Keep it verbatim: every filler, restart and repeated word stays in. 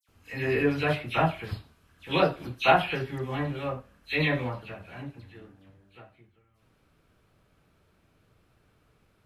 It, it was actually blasphemous. It was. It was blasphemous. We were behind it all. They never wanted that for anything to do with it.